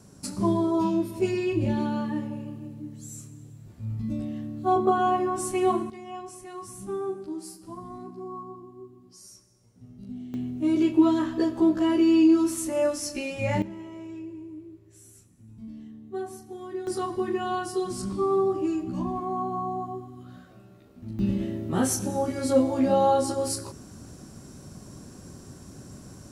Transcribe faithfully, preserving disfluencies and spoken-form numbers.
Confiais, amai o Senhor Deus, seus santos todos. Ele guarda com carinho seus fiéis, mas pune os orgulhosos com rigor. Mas pune os orgulhosos com